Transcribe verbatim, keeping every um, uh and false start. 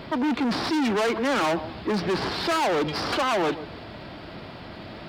What we can see right now is this solid, solid